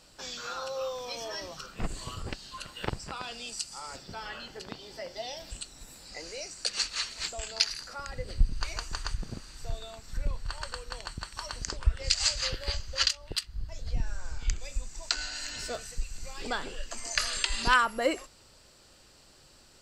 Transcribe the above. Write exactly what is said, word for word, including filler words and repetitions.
Car needs, uh, car needs to be inside there. And this, so no car in it. This, so no screw. All don't know. How to put like this, all don't know, don't know. Hey, yeah. When you put, so, it's a bit dry. Bà bị